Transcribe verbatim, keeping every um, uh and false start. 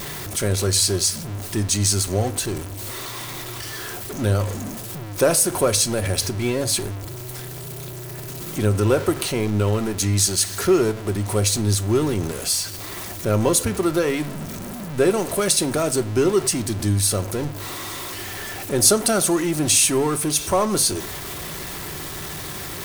translation says, did Jesus want to? Now, that's the question that has to be answered. You know, the leper came knowing that Jesus could, but he questioned his willingness. Now, most people today, they don't question God's ability to do something. And sometimes we're even sure of his promises.